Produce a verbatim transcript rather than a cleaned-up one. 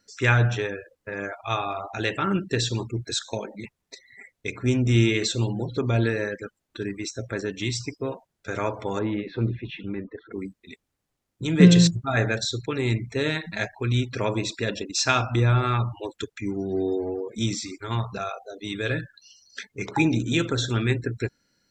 spiagge eh, a, a Levante sono tutte scogli e quindi sono molto belle dal punto di vista paesaggistico, però poi sono difficilmente fruibili. Invece se Mm. vai verso ponente, ecco lì trovi spiagge di sabbia molto più easy, no? Da, da vivere e quindi io personalmente preferisco